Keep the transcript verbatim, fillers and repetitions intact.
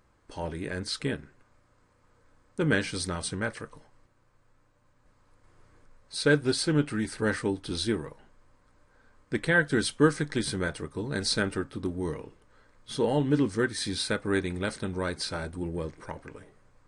poly and skin. The mesh is now symmetrical. Set the symmetry threshold to zero. The character is perfectly symmetrical and centered to the world, so all middle vertices separating left and right side will weld properly.